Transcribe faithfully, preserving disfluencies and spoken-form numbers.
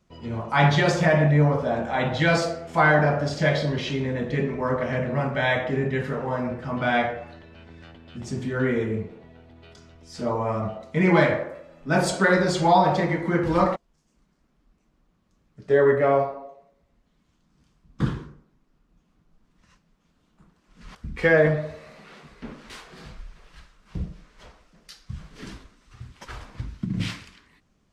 You know, I just had to deal with that. I just fired up this texture machine and it didn't work. I had to run back, get a different one, come back. It's infuriating. So uh, anyway, let's spray this wall and take a quick look. But there we go. Okay.